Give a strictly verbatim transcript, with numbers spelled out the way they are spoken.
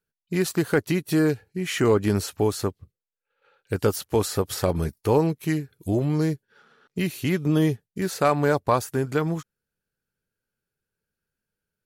Если хотите, еще один способ. Этот способ самый тонкий, умный, ехидный и самый опасный для мужчин.